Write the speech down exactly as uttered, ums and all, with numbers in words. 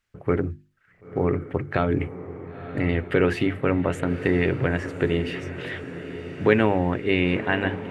acuerdo, por, por cable. Eh, pero sí, fueron bastante buenas experiencias. Bueno, eh, Ana.